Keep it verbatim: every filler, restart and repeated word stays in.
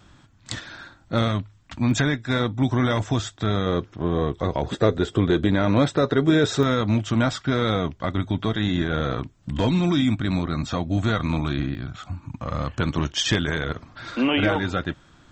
Uh, înțeleg că lucrurile au fost, uh, au stat destul de bine anul ăsta. Trebuie să mulțumească agricultorii uh, Domnului, în primul rând, sau guvernului uh, pentru cele nu, realizate. Eu...